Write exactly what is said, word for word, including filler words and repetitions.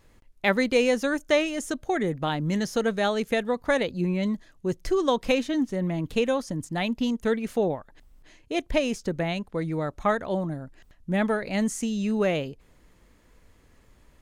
Every Day is Earth Day is supported by Minnesota Valley Federal Credit Union with two locations in Mankato since nineteen thirty-four. It pays to bank where you are part owner. Member N C U A.